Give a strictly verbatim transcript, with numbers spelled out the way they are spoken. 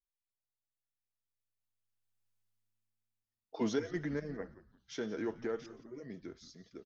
Kuzey mi güney mi? Şey yok, gerçi öyle miydi sizinkiler?